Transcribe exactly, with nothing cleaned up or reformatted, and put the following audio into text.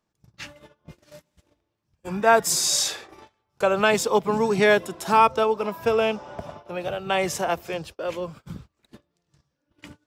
And that's got a nice open root here at the top that we're gonna fill in. Then we got a nice half inch bevel.